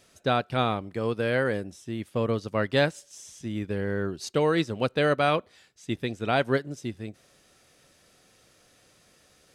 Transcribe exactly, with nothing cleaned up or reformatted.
dot com. Go there and see photos of our guests, see their stories and what they're about, see things that I've written, see things